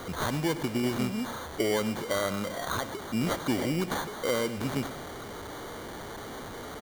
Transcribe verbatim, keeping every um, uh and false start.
in Hamburg gewesen mhm. und ähm, hat nicht geruht, äh, diesen